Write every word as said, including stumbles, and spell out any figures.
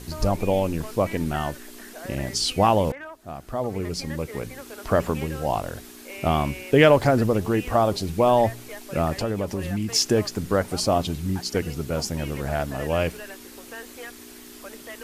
Just dump it all in your fucking mouth and swallow, uh, probably with some liquid, preferably water. Um, they got all kinds of other great products as well. Uh, talking about those meat sticks, the breakfast sausage meat stick is the best thing I've ever had in my life.